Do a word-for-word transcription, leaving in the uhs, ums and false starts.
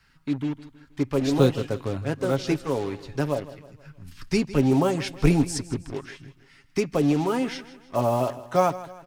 идут. Ты понимаешь? Что это такое? Это расшифровывайте. Давайте. Ты понимаешь принципы Божьи. Ты понимаешь, а, как